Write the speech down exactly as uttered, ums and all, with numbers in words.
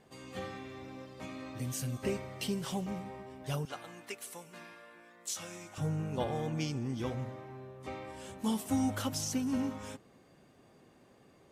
凌晨的天空有冷的風吹痛我面容，我呼吸聲